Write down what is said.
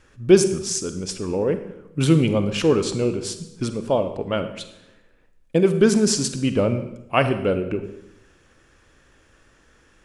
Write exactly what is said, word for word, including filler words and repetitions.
"Business," said Mister Lorry, resuming on the shortest notice his methodical manners. "And if business is to be done, I had better do it."